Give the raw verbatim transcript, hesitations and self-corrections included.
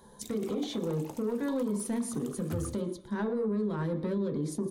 been issuing quarterly assessments of the state's power reliability since